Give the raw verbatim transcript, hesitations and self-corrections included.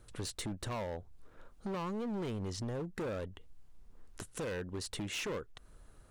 It was too tall. Long and lean is no good. The third was too short.